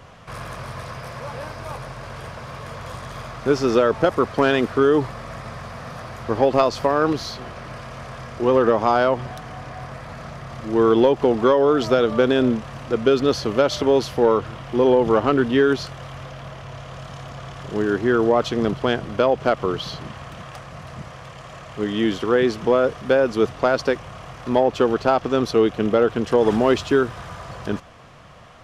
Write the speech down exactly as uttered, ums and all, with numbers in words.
This is our pepper planting crew for Holthouse Farms, Willard, Ohio. We're local growers that have been in the business of vegetables for a little over a hundred years. We're here watching them plant bell peppers. We used raised beds with plastic mulch over top of them so we can better control the moisture.